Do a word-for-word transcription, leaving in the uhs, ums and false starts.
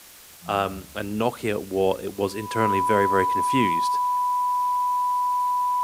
Um, and Nokia war, it was internally very, very confused.